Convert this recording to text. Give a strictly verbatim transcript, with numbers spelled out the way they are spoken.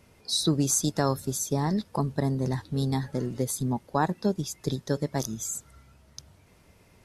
Su visita oficial comprende las minas del decimocuarto distrito de París.